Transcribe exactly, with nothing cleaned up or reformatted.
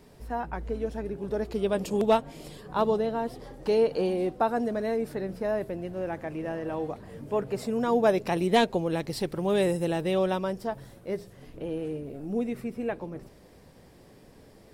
Aquellos agricultores que llevan su uva a bodegas que eh, pagan de manera diferenciada dependiendo de la calidad de la uva, porque sin una uva de calidad como la que se promueve desde la D O La Mancha es eh, muy difícil la comercialización.